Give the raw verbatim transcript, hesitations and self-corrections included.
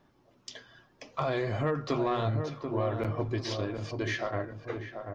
I heard the land where the hobbits live, the Shire.